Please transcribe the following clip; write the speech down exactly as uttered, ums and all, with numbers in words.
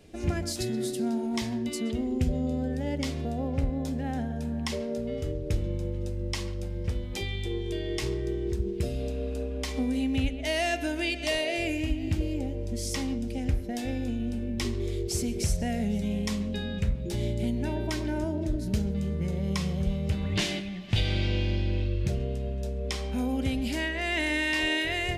Much too strong to let it go now. We meet every day at the same cafe, six thirty, and no one knows we'll be there. Holding hands.